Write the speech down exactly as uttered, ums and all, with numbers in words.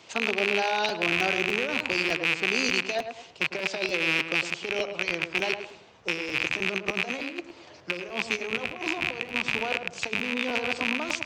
Pasando con la gobernadora de Río Branco y la Comisión Hídrica, que encabeza el consejero regional eh, Cristian Don Rondanelli, logramos llegar a un acuerdo, podremos sumar seis mil millones de pesos más